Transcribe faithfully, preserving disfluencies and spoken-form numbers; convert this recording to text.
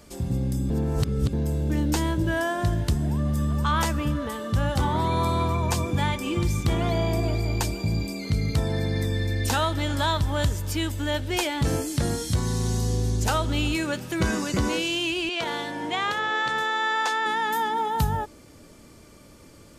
To oblivion, told me you were through with me, and now